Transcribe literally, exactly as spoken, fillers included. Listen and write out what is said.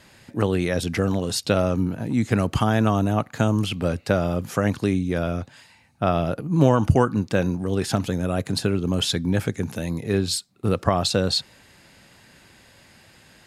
Really, as a journalist, um, you can opine on outcomes, but uh, frankly, uh, uh, more important than really something that I consider the most significant thing is the process.